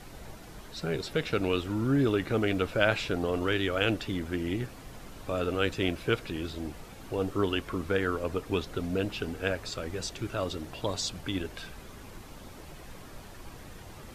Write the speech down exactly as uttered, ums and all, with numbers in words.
Science fiction was really coming into fashion on radio and T V by the nineteen fifties, and one early purveyor of it was Dimension X. I guess two thousand plus beat it.